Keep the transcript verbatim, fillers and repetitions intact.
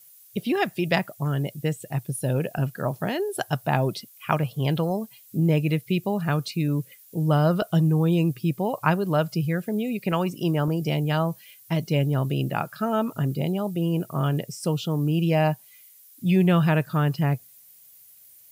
If you have feedback on this episode of Girlfriends about how to handle negative people, how to love annoying people, I would love to hear from you. You can always email me, Danielle at danielle bean dot com. I'm Danielle Bean on social media. You know how to contact